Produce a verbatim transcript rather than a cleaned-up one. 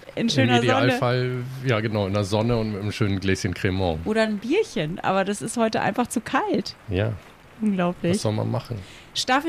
in schöner Sonne. Im Idealfall, ja genau, in der Sonne und mit einem schönen Gläschen Cremant. Oder ein Bierchen, aber das ist heute einfach zu kalt. Ja. Unglaublich. Was soll man machen? Staffel